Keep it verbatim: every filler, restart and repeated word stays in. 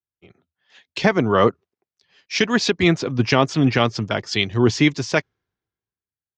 Kevin wrote, should recipients of the Johnson and Johnson vaccine who received a second